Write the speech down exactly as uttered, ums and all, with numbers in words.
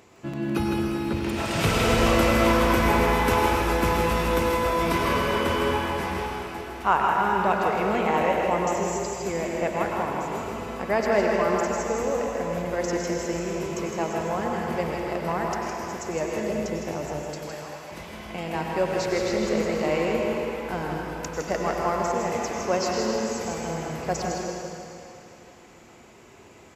Hi, I'm Doctor Emily Abbott, pharmacist here at Petmark Pharmacy. I graduated pharmacy school from the University of Tennessee in two thousand one, and I've been with Petmark since we opened in two thousand twelve. And I fill prescriptions every day um, for Petmark Pharmacy. I answer questions, um, customers